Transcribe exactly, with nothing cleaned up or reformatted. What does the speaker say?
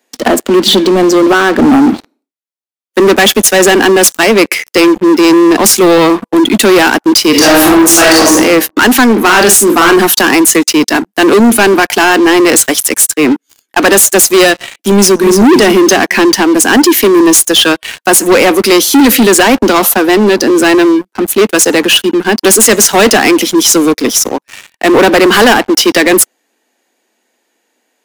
als politische Dimension wahrgenommen. Wenn wir beispielsweise an Anders Breivik denken, den Oslo- und Utøya-Attentäter von zweitausendelf. Am Anfang war das ein wahnhafter Einzeltäter. Dann irgendwann war klar, nein, der ist rechtsextrem. Aber dass, dass wir die Misogynie dahinter erkannt haben, das Antifeministische, was, wo er wirklich viele, viele Seiten drauf verwendet in seinem Pamphlet, was er da geschrieben hat, das ist ja bis heute eigentlich nicht so wirklich so. Ähm, oder bei dem Halle-Attentäter ganz